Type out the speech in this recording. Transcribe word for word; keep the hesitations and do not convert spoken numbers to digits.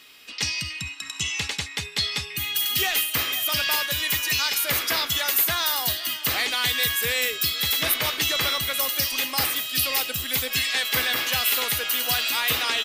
Yes, it's all about the Liberty Access Champion Sound. And I N T. Laisse-moi big up et représenter tous les massifs qui sont là depuis le début. F L M Jazz, c'est B one I N I.